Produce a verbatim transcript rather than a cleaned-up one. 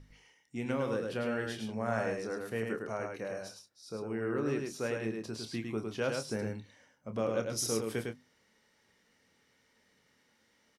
You know that Generation Y is our favorite podcast, so we were really excited to speak with Justin about episode fifty.